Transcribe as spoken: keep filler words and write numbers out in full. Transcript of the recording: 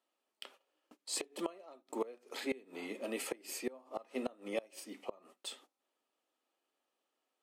Sut mae agwedd rhieni yn effeithio ar hunaniaeth eu plant?